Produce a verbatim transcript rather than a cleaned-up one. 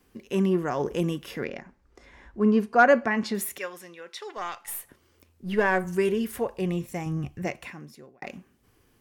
any role, any career. When you've got a bunch of skills in your toolbox, you are ready for anything that comes your way.